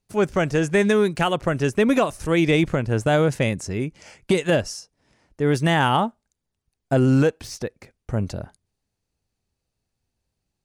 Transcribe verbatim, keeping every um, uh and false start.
with printers. Then there were colour printers. Then we got three D printers. They were fancy. Get this. There is now a lipstick printer.